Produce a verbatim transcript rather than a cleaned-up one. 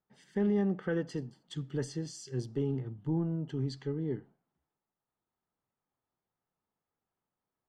Fillion credited Du Plessis as being a boon to his career.